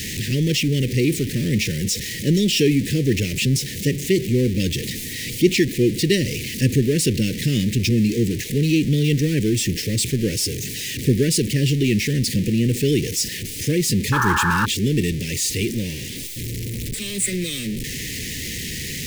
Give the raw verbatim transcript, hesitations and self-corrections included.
how much you want to pay for car insurance, and they'll show you coverage options that fit your budget. Get your quote today at Progressive dot com to join the over twenty-eight million drivers who trust Progressive. Progressive Casualty Insurance Company and Affiliates. Price and coverage match limited by state law. Call from mom.